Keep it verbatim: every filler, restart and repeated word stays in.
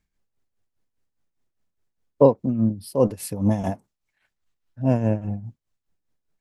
そう、うん、そうですよね。ええ、